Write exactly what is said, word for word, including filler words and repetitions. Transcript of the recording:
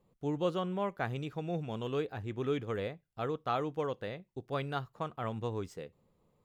পূৰ্বজন্মৰ কাহিনীসমূহ মনলৈ আহিবলৈ ধৰে আৰু তাৰ ওপৰতে উপন্যাসখন আৰম্ভ হৈছে